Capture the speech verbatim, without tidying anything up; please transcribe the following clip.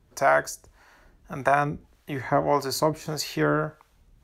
text, and then you have all these options here.